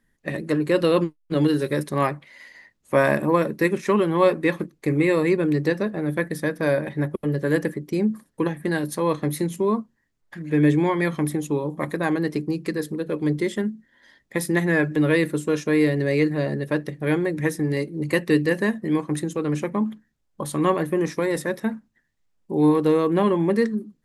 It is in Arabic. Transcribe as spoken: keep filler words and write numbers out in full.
آه، قبل كده دربنا نموذج ذكاء اصطناعي. فهو طريقة الشغل إن هو بياخد كمية رهيبة من الداتا. أنا فاكر ساعتها إحنا كنا ثلاثة في التيم، كل واحد فينا اتصور خمسين صورة بمجموع مية وخمسين صورة. وبعد كده عملنا تكنيك كده اسمه داتا أوجمنتيشن، بحيث إن إحنا بنغير في الصورة شوية، نميلها، نفتح، نرمج، بحيث إن نكتر الداتا. ال مية وخمسين صورة ده مش رقم، وصلناهم ألفين وشوية ساعتها. ودربناه الموديل